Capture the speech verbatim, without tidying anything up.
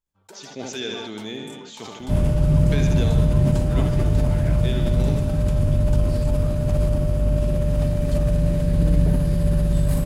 Petit conseil à te donner, surtout, pèse bien le pour et le contre.